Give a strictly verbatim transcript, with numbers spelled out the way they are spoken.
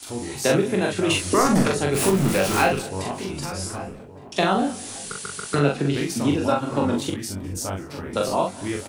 damit wir natürlich besser gefunden werden. Also, Sterne, kann natürlich jede Sache kommentieren. Da drauf.